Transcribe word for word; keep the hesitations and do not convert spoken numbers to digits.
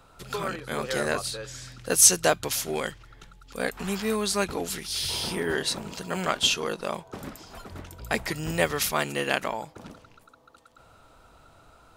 Okay, that's that said that before, but maybe it was like over here or something. I'm not sure though. I could never find it at all.